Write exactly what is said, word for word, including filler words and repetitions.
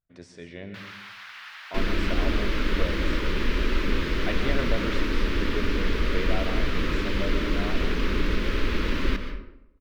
decision on this album because I can't remember specifically if it was played out on somebody or not.